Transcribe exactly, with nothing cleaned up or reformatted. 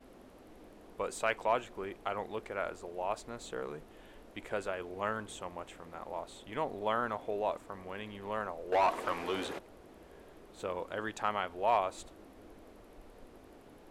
But psychologically, I don't look at it as a loss necessarily, because I learned so much from that loss. You don't learn a whole lot from winning, you learn a lot from losing. So every time I've lost,